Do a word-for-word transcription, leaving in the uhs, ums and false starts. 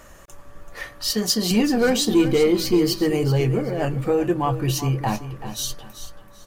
Since his university days, he has been a labor and pro-democracy activist.